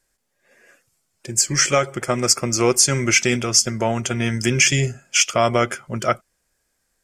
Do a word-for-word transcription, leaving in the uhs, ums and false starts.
Den Zuschlag bekam das Konsortium bestehend aus den Bauunternehmen Vinci, Strabag und Ak